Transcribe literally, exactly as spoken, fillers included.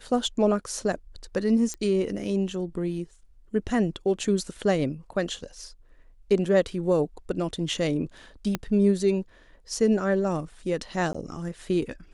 Flushed monarch slept, but in his ear an angel breathed, "Repent, or choose the flame, quenchless." In dread he woke, but not in shame, deep musing, "Sin I love, yet hell I fear."